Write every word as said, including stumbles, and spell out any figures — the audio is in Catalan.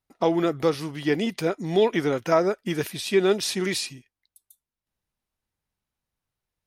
a una vesuvianita molt hidratada i deficient en silici.